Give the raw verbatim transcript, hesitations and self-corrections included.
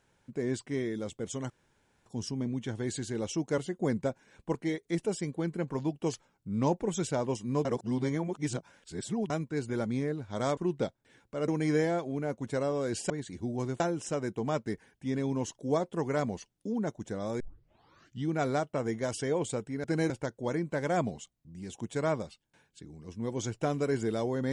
es que las personas consumen muchas veces el azúcar se cuenta porque ésta se encuentra en productos no procesados, no gluten en quizá antes de la miel, jarabe, fruta. Para dar una idea, una cucharada de sales y jugos de salsa de tomate tiene unos cuatro gramos, una cucharada de y una lata de gaseosa tiene que tener hasta cuarenta gramos, diez cucharadas. Según los nuevos estándares de la O M S,